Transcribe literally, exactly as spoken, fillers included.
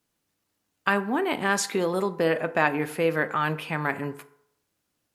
I want to ask you a little bit about your favorite on-camera and